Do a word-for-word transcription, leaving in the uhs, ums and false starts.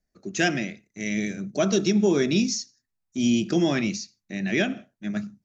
Escuchame, eh, ¿cuánto tiempo venís y cómo venís? ¿En avión? Me imagino.